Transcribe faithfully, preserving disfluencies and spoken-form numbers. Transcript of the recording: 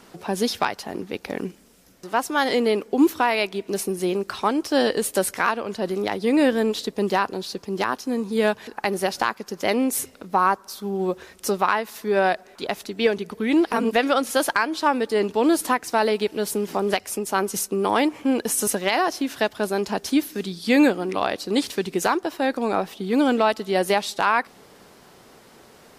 sich weiterentwickeln. Was man in den Umfrageergebnissen sehen konnte, ist, dass gerade unter den ja jüngeren Stipendiaten und Stipendiatinnen hier eine sehr starke Tendenz war zu, zur Wahl für die F D P und die Grünen. Ähm, wenn wir uns das anschauen mit den Bundestagswahlergebnissen von sechsundzwanzigsten neunten, ist das relativ repräsentativ für die jüngeren Leute. Nicht für die Gesamtbevölkerung, aber für die jüngeren Leute, die ja sehr stark